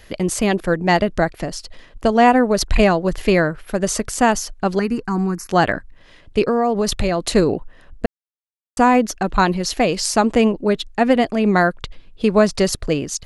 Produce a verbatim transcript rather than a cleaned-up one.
and Sandford met at breakfast. The latter was pale with fear for the success of Lady Elmwood's letter. The Earl was pale too, but besides upon his face something which evidently marked he was displeased.